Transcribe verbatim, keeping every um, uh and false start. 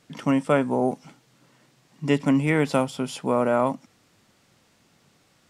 twenty-five volt. This one here is also swelled out.